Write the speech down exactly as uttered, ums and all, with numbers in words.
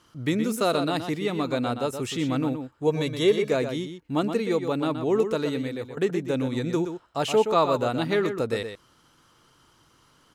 ಬಿಂದುಸಾರನ ಹಿರಿಯ ಮಗನಾದ ಸುಶೀಮನು ಒಮ್ಮೆ ಗೇಲಿಗಾಗಿ ಮಂತ್ರಿಯೊಬ್ಬನ ಬೋಳು ತಲೆಯ ಮೇಲೆ ಹೊಡೆದಿದ್ದನು ಎಂದು ಅಶೋಕಾವದಾನ ಹೇಳುತ್ತದೆ.